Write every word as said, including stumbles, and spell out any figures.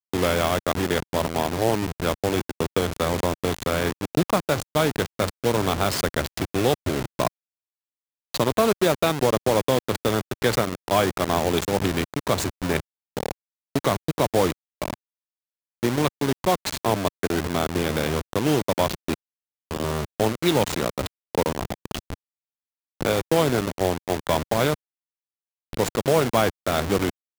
tulee ja aika hiljas varmaan on ja poliisit on töissä ja osa on töissä ei. Kuka tässä kaikessa tässä koronahässäkässä lopulta? Sanotaan nyt vielä tämän vuoden puolella, toivottavasti että kesän aikana olisi ohi, niin kuka sitten nettoo? Kuka, kuka voittaa? Niin mulle tuli kaksi ammattiryhmää mieleen, jotka luultavasti äh, on iloisia tästä koronahommasta. Toinen on, on kampaajat, koska voin väittää jo nyt,